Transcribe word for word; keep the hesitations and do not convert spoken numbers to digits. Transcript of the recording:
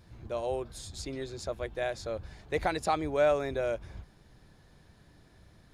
the old seniors and stuff like that. So they kind of taught me well, and uh,